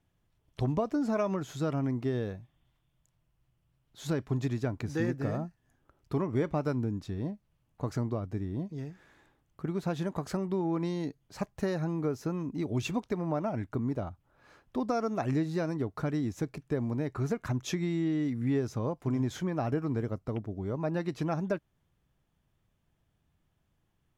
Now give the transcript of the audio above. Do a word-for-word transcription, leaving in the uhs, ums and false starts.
돈 받은 사람을 수사를 하는 게 수사의 본질이지 않겠습니까? 네네. 돈을 왜 받았는지 곽상도 아들이. 예. 그리고 사실은 곽상도 의원이 사퇴한 것은 이 오십억 때문만은 아닐 겁니다. 또 다른 알려지지 않은 역할이 있었기 때문에 그것을 감추기 위해서 본인이 수면 아래로 내려갔다고 보고요. 만약에 지난 한 달